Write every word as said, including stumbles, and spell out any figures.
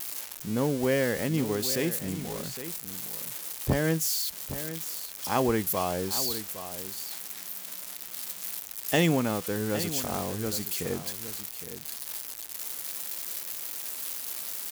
nowhere, anywhere safe anymore. Parents, parents, I would advise, I would advise anyone out there who has a child, who has a kid,